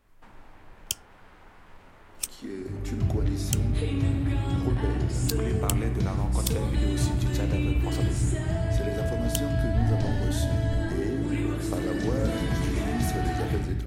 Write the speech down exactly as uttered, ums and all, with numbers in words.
qui est une coalition européenne. Vous voulez parler de la rencontre vidéo aussi du Tchad avec François Bassirou? C'est les informations que nous avons reçues et par la voix du ministre des Affaires étrangères.